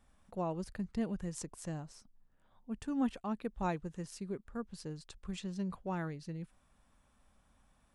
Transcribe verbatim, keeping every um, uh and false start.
Gua was content with his success, or too much occupied with his secret purposes to push his inquiries any further.